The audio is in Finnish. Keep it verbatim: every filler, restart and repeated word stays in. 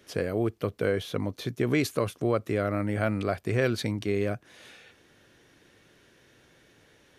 se ja uittotöissä, mutta sitten jo viisitoistavuotiaana niin hän lähti Helsinkiin ja